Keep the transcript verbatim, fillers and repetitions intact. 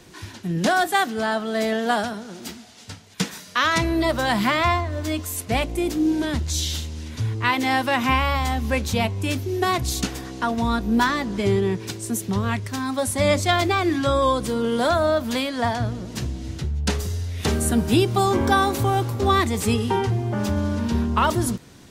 Lots of lovely love. I never have expected much. I never have rejected much. I want my dinner, some smart conversation, and loads of lovely love. Some people go for quantity, others